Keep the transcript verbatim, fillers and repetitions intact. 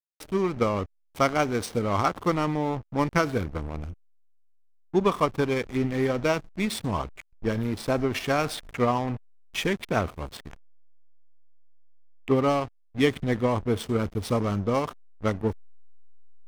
دستور داد فقط استراحت کنم و منتظر بمانم. او به خاطر این عیادت بیست مارک یعنی صد و شصت کراون چک درخواست کرد. دورا یک نگاه به صورت حساب انداخت و گفت